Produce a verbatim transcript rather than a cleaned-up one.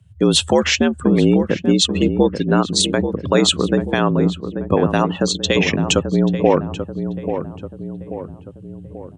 It was fortunate for me that these people did not inspect the place where they found me, but without hesitation took me on board.